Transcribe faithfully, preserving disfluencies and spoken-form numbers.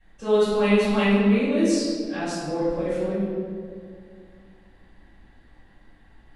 "So let's play some I Can Be, Liz?" asked the boy playfully.